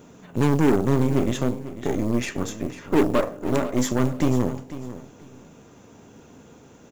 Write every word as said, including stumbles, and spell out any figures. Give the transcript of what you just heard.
No bro, no limit. This one that you wish was free. Oh, but what is one thing no?